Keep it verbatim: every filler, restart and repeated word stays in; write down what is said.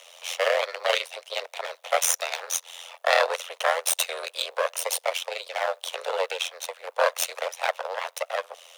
Sure, and what do you think the independent press stands uh, with regards to ebooks, especially, you know, Kindle editions of your books? You guys have a lot of